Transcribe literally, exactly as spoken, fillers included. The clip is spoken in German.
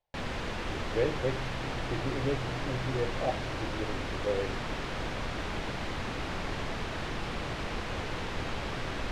Quelltext ist die Image U T F acht Kodierung zu verwenden.